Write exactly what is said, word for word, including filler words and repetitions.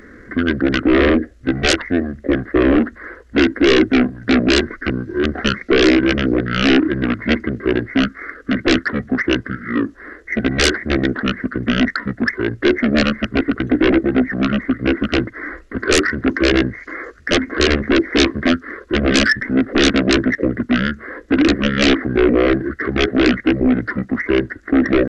twenty twenty-five, the maximum going forward, that uh, the, the rent can increase by in any one year in the existing tenancy is by two percent a year. So the maximum increase you can do is two percent. That's a really significant development. It's a really significant protection for tenants. Gives tenants that certainty in relation to what the rent is going to be, that every year from now on it cannot rise by more than two percent for as long